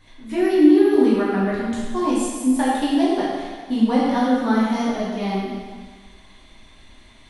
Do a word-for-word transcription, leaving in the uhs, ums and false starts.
Very nearly remembered him twice since I came in, but he went out of my head again.